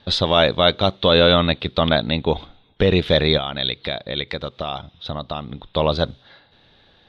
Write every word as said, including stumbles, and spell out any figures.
vai, vai katsoa jo jonnekin tuonne niin kuin periferiaan, eli, eli tota, sanotaan niin kuin tuollaisen